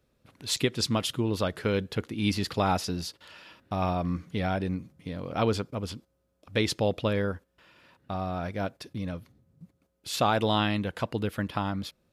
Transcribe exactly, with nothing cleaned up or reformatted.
skipped as much school as I could, took the easiest classes. Um, yeah, I didn't, you know, I was a, I was a baseball player. Uh, I got, you know, sidelined a couple different times